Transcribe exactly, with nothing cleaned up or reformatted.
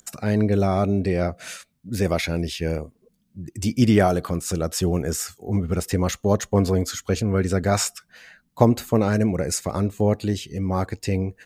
eingeladen, der sehr wahrscheinlich äh, die ideale Konstellation ist, um über das Thema Sportsponsoring zu sprechen, weil dieser Gast kommt von einem oder ist verantwortlich im Marketing